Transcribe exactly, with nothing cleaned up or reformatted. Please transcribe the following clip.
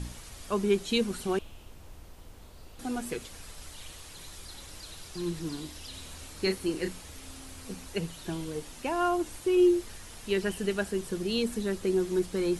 objetivo, sonho farmacêutica. Uhum. E assim, é, é tão legal, sim. E eu já estudei bastante sobre isso, já tenho alguma experiência